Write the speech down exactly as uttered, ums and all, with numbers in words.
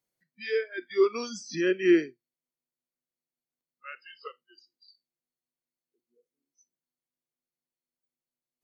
nineteen seventy-six.